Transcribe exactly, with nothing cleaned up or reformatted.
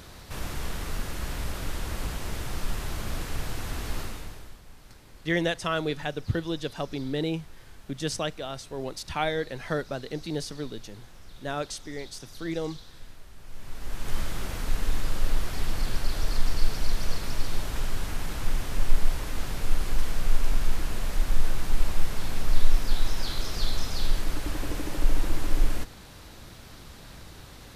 During that time, we've had the privilege of helping many who, just like us, were once tired and hurt by the emptiness of religion, now experience the freedom